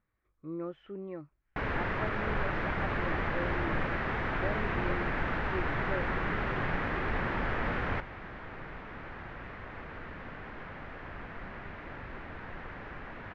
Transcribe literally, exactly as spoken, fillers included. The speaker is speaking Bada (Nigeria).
Nyosunio